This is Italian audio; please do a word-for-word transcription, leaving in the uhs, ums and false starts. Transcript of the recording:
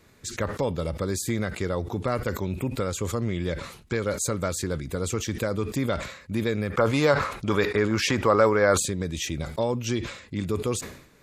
Scappò dalla Palestina, che era occupata, con tutta la sua famiglia per salvarsi la vita. La sua città adottiva divenne Pavia, dove è riuscito a laurearsi in medicina. Oggi il dottor